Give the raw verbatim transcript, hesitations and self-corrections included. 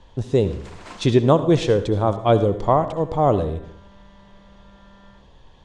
the thing. She did not wish her to have either part or parley